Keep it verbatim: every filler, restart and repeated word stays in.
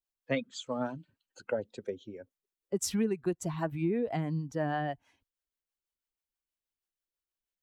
Thanks, Ryan. It's great to be here. It's really good to have you, and uh,